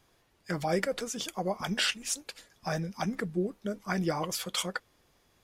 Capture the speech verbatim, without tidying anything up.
Er weigerte sich aber anschließend, einen angebotenen Einjahresvertrag